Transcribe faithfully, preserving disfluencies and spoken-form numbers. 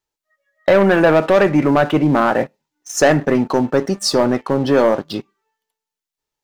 È un allevatore di lumache di mare, sempre in competizione con Georgie.